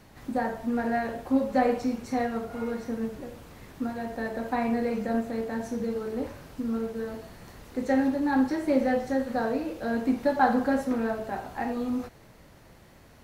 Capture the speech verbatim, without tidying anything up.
जात मला खूप जायची इच्छा आहे बापू असं म्हटलं. मग आता आता फायनल एक्झाम्स आहेत असू दे बोलले. मग त्याच्यानंतर ना आमच्या शेजारच्याच गावी तिथं पादुका सोहळा होता आणि